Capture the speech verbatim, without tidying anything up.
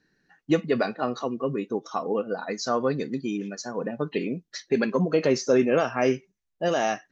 giúp cho bản thân không có bị tụt hậu lại so với những cái gì mà xã hội đang phát triển. Thì mình có một cái case study nữa rất là hay, tức là